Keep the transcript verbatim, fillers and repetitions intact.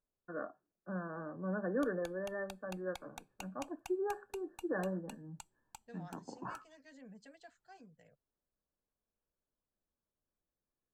ただ、うん、まあなんか夜眠れない感じだから、なんかあんまシリアス系好きじゃないんだよね。でもあの、進撃の巨人めちゃめちゃ深いんだよ。